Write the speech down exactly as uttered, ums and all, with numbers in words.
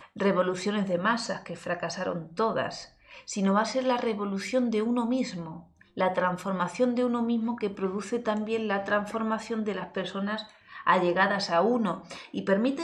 revoluciones de masas que fracasaron todas, sino va a ser la revolución de uno mismo, la transformación de uno mismo que produce también la transformación de las personas allegadas a uno y permite